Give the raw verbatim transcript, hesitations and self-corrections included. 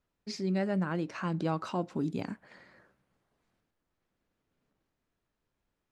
是应该在哪里看比较靠谱一点啊？